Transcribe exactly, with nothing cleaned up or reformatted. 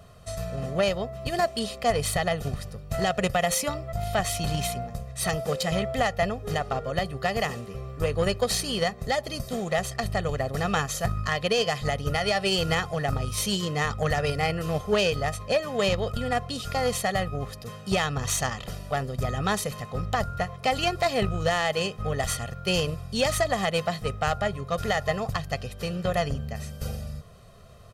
un huevo y una pizca de sal al gusto. La preparación facilísima. Sancochas el plátano, la papa o la yuca grande. Luego de cocida, la trituras hasta lograr una masa, agregas la harina de avena o la maicina o la avena en hojuelas, el huevo y una pizca de sal al gusto y a amasar. Cuando ya la masa está compacta, calientas el budare o la sartén y asas las arepas de papa, yuca o plátano hasta que estén doraditas.